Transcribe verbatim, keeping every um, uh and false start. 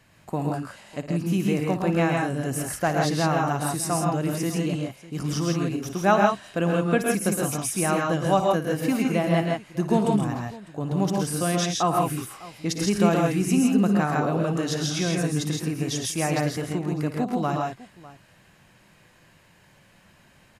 Como a comitiva é acompanhada da Secretária-Geral da Associação de Orivesaria e Relojoaria de Portugal para uma participação especial da Rota da Filigrana de Gondomar, com demonstrações ao vivo. Este território vizinho de Macau é uma das regiões administrativas especiais da República Popular